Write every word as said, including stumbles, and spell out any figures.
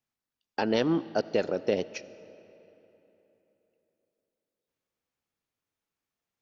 Anem a Terrateig.